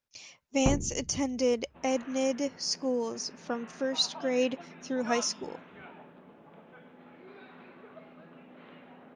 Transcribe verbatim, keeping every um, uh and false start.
Vance attended Enid schools from first grade through high school.